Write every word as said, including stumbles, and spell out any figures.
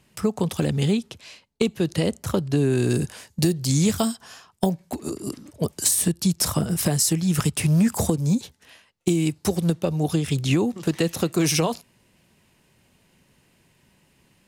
complot contre l'Amérique et peut-être de, de dire en, ce titre, enfin ce livre est une uchronie et pour ne pas mourir idiot, peut-être que Jean